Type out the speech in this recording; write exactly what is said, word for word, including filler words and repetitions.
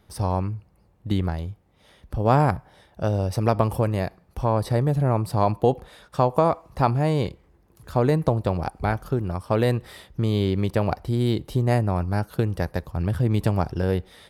ซ้อมดีไหมเพราะว่าเอ่อสำหรับบางคนเนี่ยพอใช้เมโทรโนมซ้อมปุ๊บเขาก็ทำให้เขาเล่นตรงจังหวะมากขึ้นเนาะเขาเล่นมีมีจังหวะที่ที่แน่นอนมากขึ้นจากแต่ก่อนไม่เคยมีจังหวะเลย